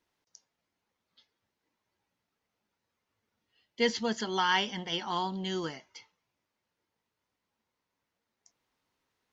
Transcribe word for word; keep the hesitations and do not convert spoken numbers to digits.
This was a lie and they all knew it.